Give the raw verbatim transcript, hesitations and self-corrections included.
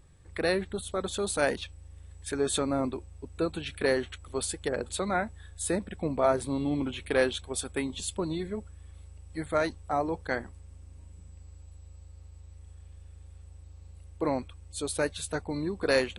créditos para o seu site, selecionando o tanto de crédito que você quer adicionar, sempre com base no número de créditos que você tem disponível, e vai alocar. Pronto, seu site está com mil créditos.